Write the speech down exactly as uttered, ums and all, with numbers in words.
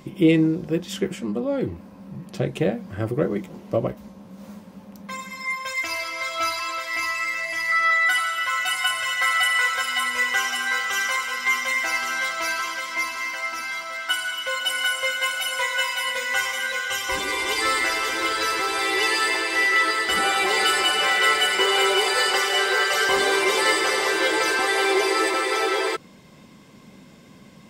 in the description below. Take care. Have a great week. Bye-bye.